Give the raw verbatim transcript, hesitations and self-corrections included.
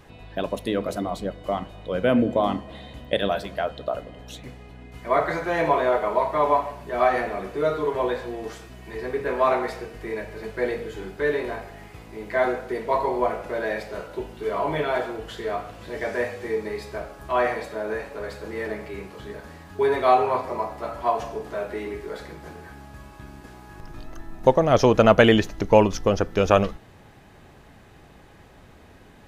helposti jokaisen asiakkaan toiveen mukaan erilaisiin käyttötarkoituksiin. Ja vaikka se teema oli aika vakava ja aiheena oli työturvallisuus, niin se miten varmistettiin, että se peli pysyy pelinä, niin käytettiin pakohuonepeleistä tuttuja ominaisuuksia sekä tehtiin niistä aiheista ja tehtävistä mielenkiintoisia, kuitenkaan unohtamatta hauskuutta ja tiimityöskentelyä. Kokonaisuutena pelillistetty koulutuskonsepti on saanut